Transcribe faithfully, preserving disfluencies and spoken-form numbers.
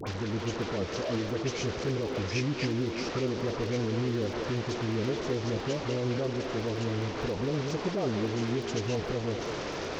Gdyby wytypać, ale faktycznie w tym roku wzięliśmy już kredyt na poziomie miliard pięćset milionów, to oznacza, że mamy bardzo poważny problem z zakupami. Jeżeli jeszcze znam prawo